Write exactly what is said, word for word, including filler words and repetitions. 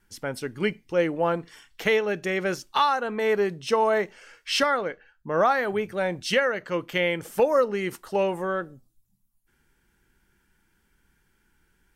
Spencer Gleek Play one, Kayla Davis, Automated Joy, Charlotte, Mariah Weekland, Jericho Kane, Four Leaf Clover,